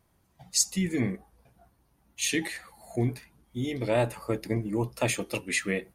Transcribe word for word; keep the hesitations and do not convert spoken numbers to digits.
Стивен шиг хүнд ийм гай тохиодог нь юутай шударга биш вэ.